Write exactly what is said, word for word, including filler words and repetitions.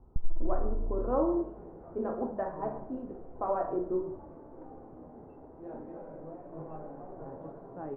waɗi ko raw ina udda hakkiɗe fawa e dow